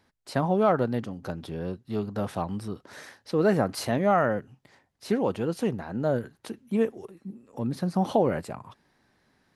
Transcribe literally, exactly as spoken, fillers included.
前后院儿的那种感觉，有的房子，所以我在想前院儿，其实我觉得最难的，最因为我我们先从后院儿讲啊，